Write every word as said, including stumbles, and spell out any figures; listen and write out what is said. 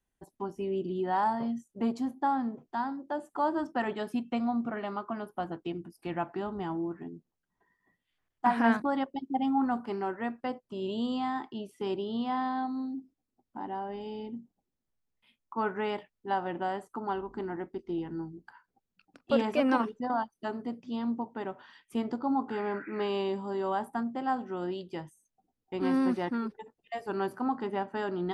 las posibilidades. De hecho, he estado en tantas cosas, pero yo sí tengo un problema con los pasatiempos, que rápido me aburren. Tal vez Ajá. podría pensar en uno que no repetiría y sería, mm, para ver, correr. La verdad es como algo que no repetiría nunca. Y ¿Por qué eso que lo no? hice bastante tiempo, pero siento como que me, me jodió bastante las rodillas, en especial Ujú. eso. No es como que sea feo ni nada.